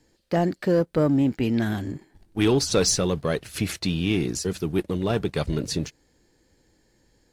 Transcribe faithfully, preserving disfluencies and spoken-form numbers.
dan kepemimpinan. We also celebrate fifty years of the Whitlam Labor government's introduction.